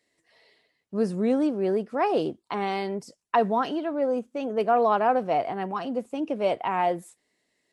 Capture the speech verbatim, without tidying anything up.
It was really, really great. And I want you to really think, they got a lot out of it. And I want you to think of it as